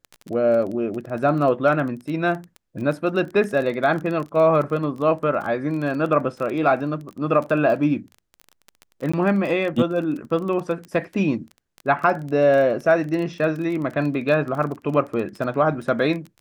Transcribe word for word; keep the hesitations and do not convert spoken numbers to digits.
و... و... واتهزمنا وطلعنا من سينا، الناس فضلت تسأل يا جدعان فين القاهر، فين الظافر، عايزين نضرب اسرائيل، عايزين نضرب تل ابيب. المهم ايه، فضل فضلوا سا- ساكتين لحد آه، سعد الدين الشاذلي ما كان بيجهز لحرب اكتوبر في سنة واحد وسبعين.